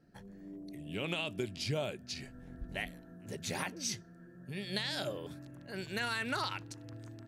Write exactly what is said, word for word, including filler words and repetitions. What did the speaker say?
You're not the judge. The, the judge? No. No, I'm not.